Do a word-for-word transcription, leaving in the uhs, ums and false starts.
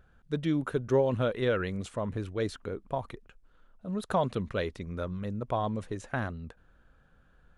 The Duke had drawn her earrings from his waistcoat pocket, and was contemplating them in the palm of his hand.